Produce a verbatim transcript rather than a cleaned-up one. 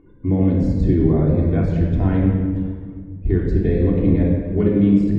moments to uh, invest your time here today looking at what it means to